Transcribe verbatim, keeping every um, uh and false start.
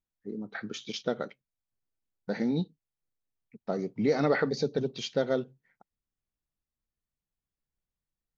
هي ما تحبش تشتغل، فاهمني؟ طيب ليه انا بحب الست اللي بتشتغل؟